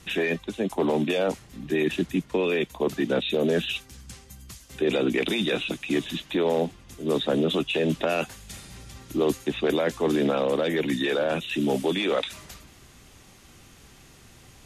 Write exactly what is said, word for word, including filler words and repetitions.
antecedentes en Colombia de ese tipo de coordinaciones de las guerrillas. Aquí existió en los años ochenta lo que fue la coordinadora guerrillera Simón Bolívar.